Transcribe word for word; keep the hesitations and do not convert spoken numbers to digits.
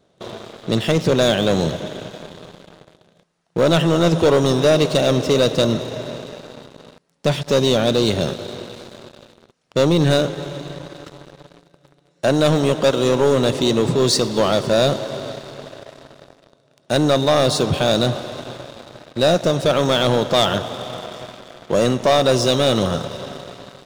من حيث لا يعلمون. ونحن نذكر من ذلك أمثلة تحتذي عليها، فمنها أنهم يقررون في نفوس الضعفاء أن الله سبحانه لا تنفع معه طاعة وإن طال زمانها،